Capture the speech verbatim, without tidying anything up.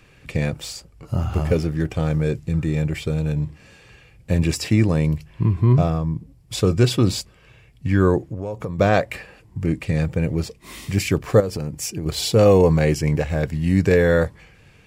camps uh-huh. because of your time at M D Anderson and and just healing. Mm-hmm. Um, so this was your welcome back boot camp, and it was just your presence. It was so amazing to have you there.